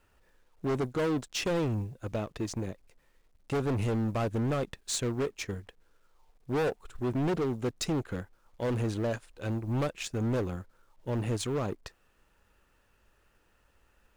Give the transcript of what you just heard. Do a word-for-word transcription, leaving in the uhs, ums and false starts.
with a gold chain about his neck, given him by the knight Sir Richard, walked with Middle the tinker on his left and Much the miller on his right.